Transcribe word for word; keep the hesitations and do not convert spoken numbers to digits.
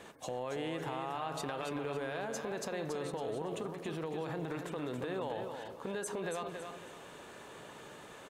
거의 다 지나갈 무렵에 상대 차량이 보여서 오른쪽으로 비켜주려고 핸들을 틀었는데요. 근데 상대가